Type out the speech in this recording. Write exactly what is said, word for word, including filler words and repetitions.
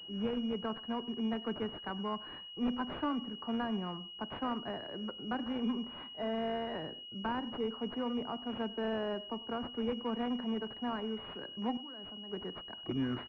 jej nie dotknął i innego dziecka, bo nie patrzyłam tylko na nią. Patrzyłam, e, bardziej, e, bardziej chodziło mi o to, żeby po prostu jego ręka nie dotknęła już w ogóle żadnego dziecka. To nie jest